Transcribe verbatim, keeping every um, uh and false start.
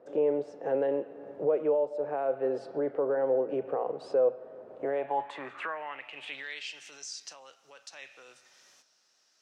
schemes, and then what you also have is reprogrammable E PROMs. So you're able to throw on a configuration for this to tell it what type of